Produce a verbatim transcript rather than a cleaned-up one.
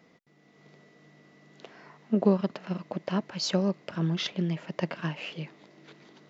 город воркута поселок промышленной фотографии